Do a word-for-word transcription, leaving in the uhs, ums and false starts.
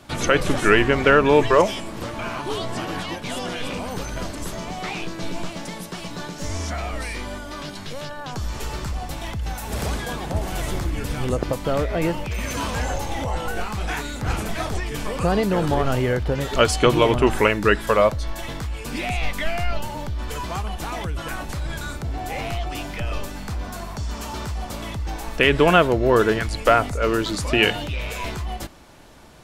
Try to grave him there, little bro. Left top tower, I guess. I need no mana here, Tony. I skilled level two flame break for that. Yeah, girl! Their bottom tower is down. There we go. They don't have a ward against Bat versus T A.